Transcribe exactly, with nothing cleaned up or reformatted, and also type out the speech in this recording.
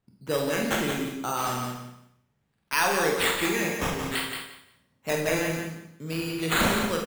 go into, um, our experiences have made me just simply